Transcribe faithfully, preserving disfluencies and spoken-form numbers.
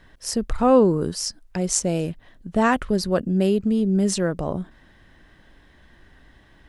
Suppose, I say, that was what made me miserable.